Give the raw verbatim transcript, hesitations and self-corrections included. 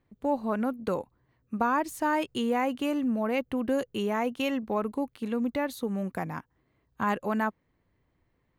ᱩᱯᱚᱦᱚᱱᱚᱛ ᱫᱚ ᱵᱟᱨ ᱥᱟᱭ ᱮᱭᱟᱭᱜᱮᱞ ᱢᱚᱲᱮ ᱴᱩᱰᱟᱹᱜ ᱮᱭᱟᱭᱜᱮᱞ ᱵᱚᱨᱜᱚ ᱠᱤᱞᱳᱢᱤᱴᱟᱨ ᱥᱩᱢᱩᱝ ᱠᱟᱱᱟ ᱟᱨ ᱚᱱᱟ